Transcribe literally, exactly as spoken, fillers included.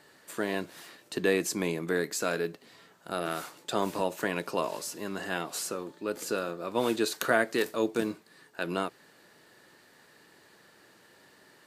Fran, today it's me. I'm very excited. Uh, Tom Paul Franta Claus in the house. So let's. Uh, I've only just cracked it open. I've not.